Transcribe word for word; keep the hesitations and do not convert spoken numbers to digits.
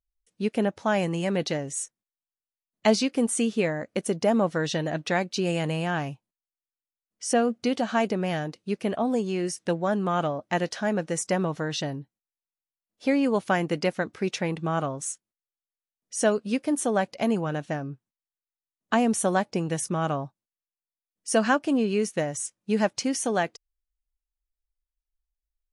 you can apply in the images. As you can see here, it's a demo version of DragGAN A I. So, due to high demand, you can only use the one model at a time of this demo version. Here you will find the different pre-trained models. So, you can select any one of them. I am selecting this model. So how can you use this? You have to select